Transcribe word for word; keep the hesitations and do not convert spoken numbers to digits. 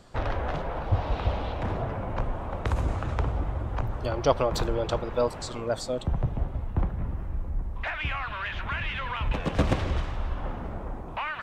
Yeah, I'm dropping artillery on top of the buildings on the left side. Heavy armor is ready to rumble. Armor.